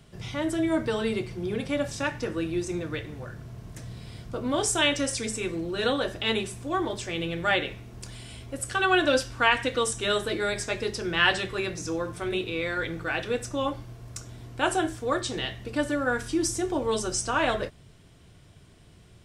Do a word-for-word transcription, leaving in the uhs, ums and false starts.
It depends on your ability to communicate effectively using the written word. But most scientists receive little, if any, formal training in writing. It's kind of one of those practical skills that you're expected to magically absorb from the air in graduate school. That's unfortunate because there are a few simple rules of style that